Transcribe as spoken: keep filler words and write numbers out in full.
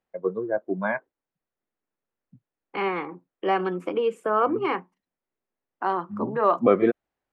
vườn quốc gia Pumat. À, là mình sẽ đi sớm ừ. ha. Ờ, cũng ừ. được. Bởi vì